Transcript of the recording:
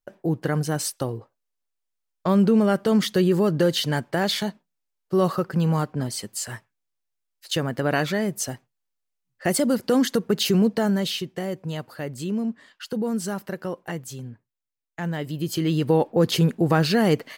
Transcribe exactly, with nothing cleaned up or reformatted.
утром за стол. Он думал о том, что его дочь Наташа плохо к нему относится. В чем это выражается? Хотя бы в том, что почему-то она считает необходимым, чтобы он завтракал один. Она, видите ли, его очень уважает